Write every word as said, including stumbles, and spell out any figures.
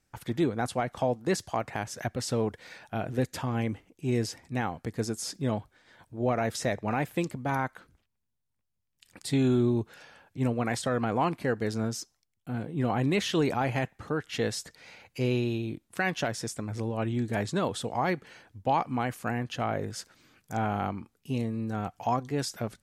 have to do. And that's why I called this podcast episode, uh, The Time Is Now, because it's, you know, what I've said. When I think back to, you know, when I started my lawn care business, uh, you know, initially I had purchased a franchise system, as a lot of you guys know. So I bought my franchise um, in uh, August of